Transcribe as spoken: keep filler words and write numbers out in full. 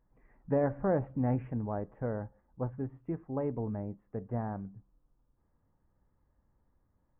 Their first nationwide tour was with stiff label mates The Damned.